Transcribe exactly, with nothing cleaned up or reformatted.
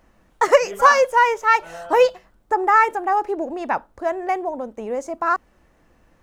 ใช่ใช่ใช่เฮ้ยจำได้จำได้ว่าพี่บุ๊กมีแบบเพื่อนเล่นวงดนตรีด้วยใช่ปะ